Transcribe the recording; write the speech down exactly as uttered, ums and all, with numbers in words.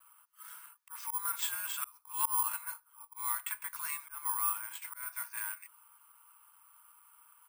Performances of Glahn are typically memorized rather than